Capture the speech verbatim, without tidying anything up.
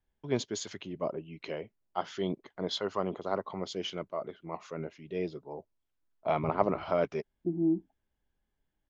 talking specifically about the U K, I think, and it's so funny because I had a conversation about this with my friend a few days ago, um, and I haven't heard it. Mm-hmm.